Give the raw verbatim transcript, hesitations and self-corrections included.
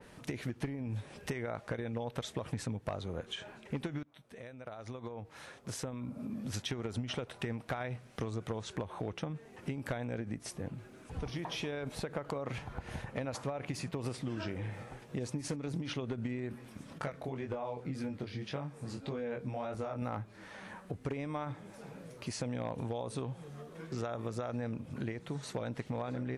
teh vitrin, tega, kar je noter, sploh nisem opazil več. In to je bil tudi en razlogov, da sem začel razmišljati o tem, kaj pravzaprav sploh hočem in kaj narediti s tem. Tržič je vsekakor ena stvar, ki si to zasluži. Jaz nisem razmišljal, da bi karkoli dal izven Tržiča, zato je moja zadnja oprema, ki sem jo vozil za, v zadnjem letu, v svojem tekmovalnem letu,